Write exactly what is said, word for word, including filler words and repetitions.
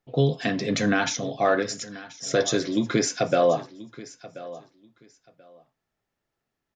Local and international artists such as Lucas Abela.